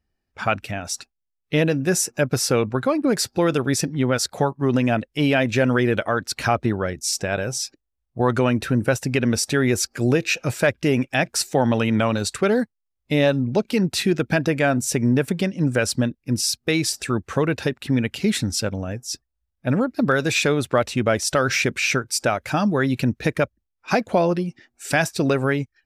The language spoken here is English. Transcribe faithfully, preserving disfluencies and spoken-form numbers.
podcast. And in this episode, we're going to explore the recent U S court ruling on A I-generated art's copyright status. We're going to investigate a mysterious glitch affecting X, formerly known as Twitter, and look into the Pentagon's significant investment in space through prototype communication satellites. And remember, the show is brought to you by starship shirts dot com, where you can pick up high-quality, fast delivery,